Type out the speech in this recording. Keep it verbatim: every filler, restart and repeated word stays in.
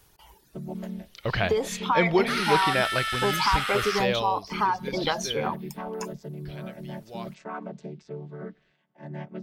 The woman. Okay. This part and what are you looking at, like when you think for sales? Half industrial. Kind of trauma takes over, and that was